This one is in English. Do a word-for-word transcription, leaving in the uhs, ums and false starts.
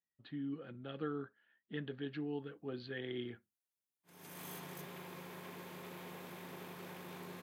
to another individual that was a